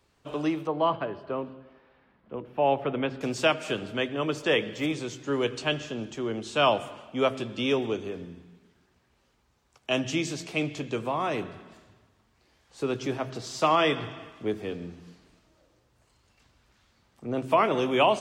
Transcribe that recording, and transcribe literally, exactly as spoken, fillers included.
believe the lies. Don't, don't fall for the misconceptions. Make no mistake, Jesus drew attention to himself. You have to deal with him. And Jesus came to divide so that you have to side with him. And then finally, we also